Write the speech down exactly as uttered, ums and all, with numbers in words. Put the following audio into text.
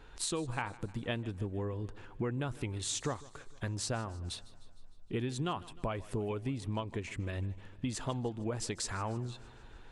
So hap at the end of the world, where nothing is struck and sounds. It is not, by Thor, these monkish men, these humbled Wessex hounds.